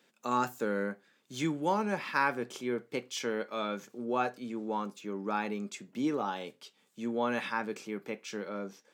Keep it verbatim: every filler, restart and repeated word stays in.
author, you want to have a clear picture of what you want your writing to be like. You want to have a clear picture of